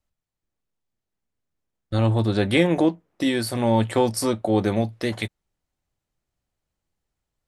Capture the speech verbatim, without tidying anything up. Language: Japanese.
なるほど。じゃあ、言語っていうその共通項でもって結